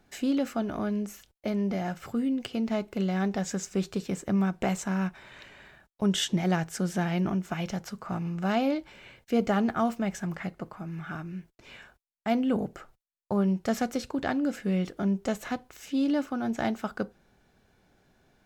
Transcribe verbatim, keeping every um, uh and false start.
viele von uns in der frühen Kindheit gelernt, dass es wichtig ist, immer besser und schneller zu sein und weiterzukommen, weil wir dann Aufmerksamkeit bekommen haben. Ein Lob. Und das hat sich gut angefühlt und das hat viele von uns einfach